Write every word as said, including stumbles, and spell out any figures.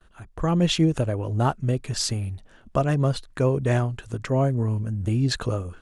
I promise you that I will not make a scene, but I must go down to the drawing-room in these clothes.